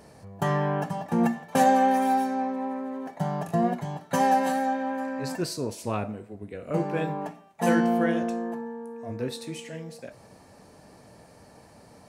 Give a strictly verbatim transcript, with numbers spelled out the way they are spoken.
It's this little slide move where we go open, third fret on those two strings. That